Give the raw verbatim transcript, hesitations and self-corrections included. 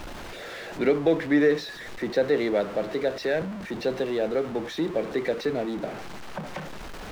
Dropbox bidez fitxategi bat partekatzean, fitxategia Dropboxi partekatzen ari da.